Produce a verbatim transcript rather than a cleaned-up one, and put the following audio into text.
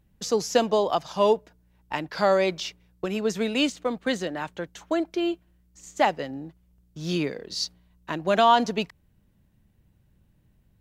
symbol of hope and courage when he was released from prison after twenty-seven years and went on to be